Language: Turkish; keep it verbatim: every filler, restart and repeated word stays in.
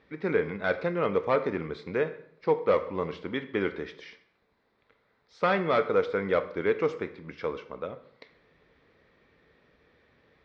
nitelerinin erken dönemde fark edilmesinde çok daha kullanışlı bir belirteçtir. Sain ve arkadaşların yaptığı retrospektif bir çalışmada